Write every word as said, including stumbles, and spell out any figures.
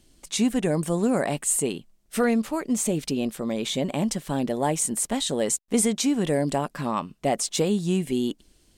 Juvederm Volure X C. For important safety information and to find a licensed specialist, visit Juvederm dot com. That's J U V